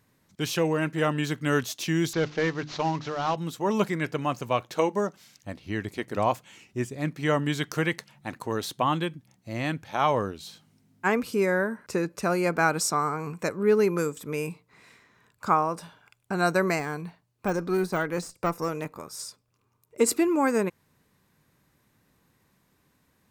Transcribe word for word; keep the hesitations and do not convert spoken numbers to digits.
The show where N P R music nerds choose their favorite songs or albums. We're looking at the month of October, and here to kick it off is N P R music critic and correspondent Ann Powers. I'm here to tell you about a song that really moved me called Another Man by the blues artist Buffalo Nichols. It's been more than